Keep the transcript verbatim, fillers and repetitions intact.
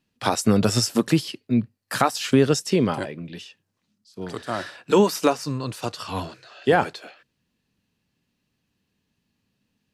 passen. Und das ist wirklich ein krass schweres Thema ja. eigentlich. So. Total. Loslassen und Vertrauen. Ja. Leute.